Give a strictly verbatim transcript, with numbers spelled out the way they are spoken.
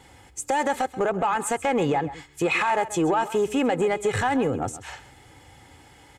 استهدفت مربعا سكنيا في حارة وافي في مدينة خان يونس.